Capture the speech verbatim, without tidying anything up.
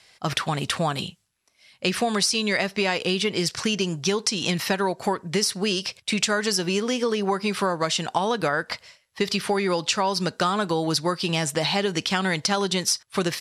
of twenty twenty. A former senior F B I agent is pleading guilty in federal court this week to charges of illegally working for a Russian oligarch. fifty-four-year-old Charles McGonigal was working as the head of the counterintelligence for the